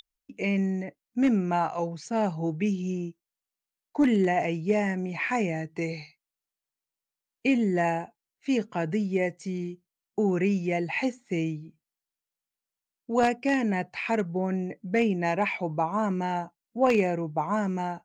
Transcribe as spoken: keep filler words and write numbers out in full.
مما أوصاه به كل أيام حياته، إلا في قضية أوريا الحثي. وكانت حرب بين رحبعام ويربعام